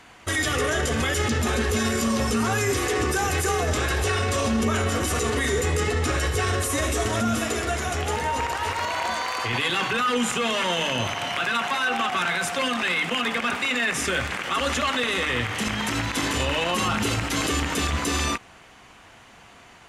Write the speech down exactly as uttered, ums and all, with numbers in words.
Ed el aplauso de la palma para Gastón y Mónica Martínez. ¡Vamos, Johnny! Oh.